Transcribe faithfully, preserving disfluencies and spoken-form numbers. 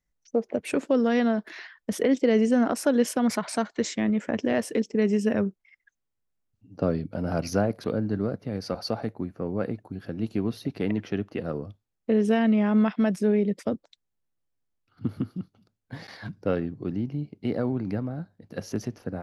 طب شوف والله أنا أسئلتي لذيذة، أنا أصلًا لسه ما صحصحتش يعني، فهتلاقي أسئلتي لذيذة أوي. طيب أنا هرزعك سؤال دلوقتي هيصحصحك ويفوقك ويخليكي بصي كأنك شربتي قهوة. ارزقني يا عم أحمد زويل، اتفضل. طيب قوليلي إيه أول جامعة اتأسست في